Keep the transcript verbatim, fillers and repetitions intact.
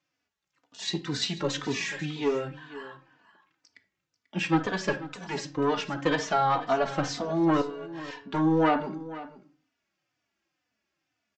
C'est aussi parce que je suis... Euh, je m'intéresse à tous les sports, je m'intéresse à, à la façon euh, dont... Euh,